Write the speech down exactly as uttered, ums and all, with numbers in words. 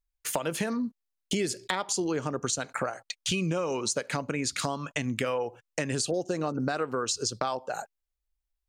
fun of him, he is absolutely one hundred percent correct. He knows that companies come and go, and his whole thing on the metaverse is about that.